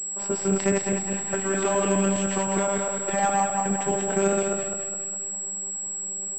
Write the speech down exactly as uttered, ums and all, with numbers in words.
Synthetic as a result of a stronger power and torque curve.